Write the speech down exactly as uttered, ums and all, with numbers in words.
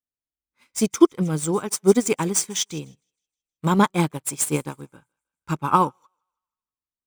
Sie tut immer so, als würde sie alles verstehen. Mama ärgert sich sehr darüber. Papa auch.